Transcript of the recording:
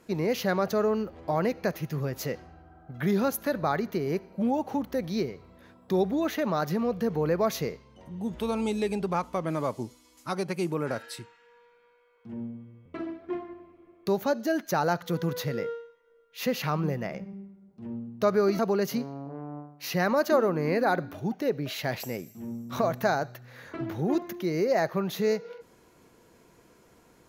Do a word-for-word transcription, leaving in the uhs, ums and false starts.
কিনে শ্যামাচরণ অনেকটা থিতু হয়েছে। গৃহস্থের বাড়িতে কুয়ো খুঁড়তে গিয়ে তবুও সে মাঝে মধ্যে বলে বসে, গুপ্তধন মিললে কিন্তু ভাগ পাবে না বাপু, আগে থেকেই বলে রাখছি। তোফাজ্জল চালাক চতুর ছেলে, সে সামলে নেয়। তবে ওই যা বলেছি, শ্যামাচরণের আর ভূতে বিশ্বাস নেই, অর্থাৎ ভূতকে এখন সে